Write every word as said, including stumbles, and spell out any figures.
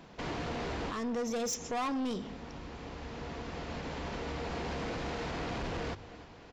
And this is for me.